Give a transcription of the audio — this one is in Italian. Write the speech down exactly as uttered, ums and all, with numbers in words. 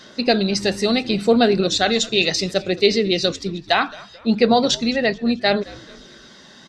Pubblica amministrazione che in forma di glossario spiega, senza pretese di esaustività, in che modo scrivere alcuni termini